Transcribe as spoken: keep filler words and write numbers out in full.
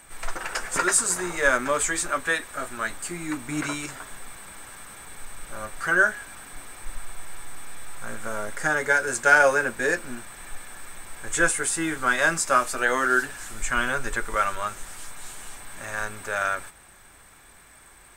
So this is the uh, most recent update of my Q U B D uh, printer. I've uh, kind of got this dialed in a bit, and I just received my end stops that I ordered from China. They took about a month, and uh,